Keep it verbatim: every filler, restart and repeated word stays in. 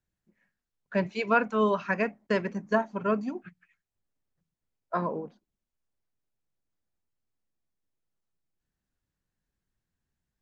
وكان في برضو حاجات بتتذاع في الراديو. اه اقول.